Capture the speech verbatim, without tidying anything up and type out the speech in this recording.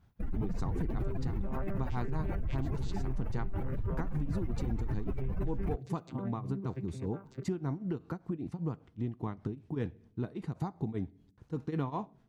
mười sáu phẩy tám phần trăm và Hà Giang hai mươi mốt phẩy sáu phần trăm. Các ví dụ trên cho thấy một bộ phận đồng bào dân tộc thiểu số chưa nắm được các quy định pháp luật liên quan tới quyền, lợi ích hợp pháp của mình. Thực tế đó